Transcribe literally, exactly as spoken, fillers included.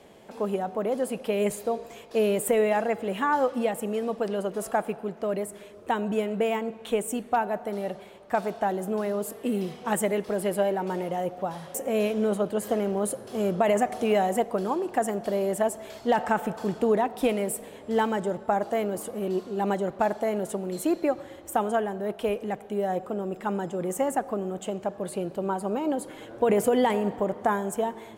acogida por ellos y que esto eh, se vea reflejado y asimismo pues los otros caficultores también vean que sí paga tener cafetales nuevos y hacer el proceso de la manera adecuada. Eh, nosotros tenemos eh, varias actividades económicas, entre esas la caficultura, quien es la mayor parte de nuestro, el, la mayor parte de nuestro municipio. Estamos hablando de que la actividad económica mayor es esa, con un ochenta por ciento más o menos, por eso la importancia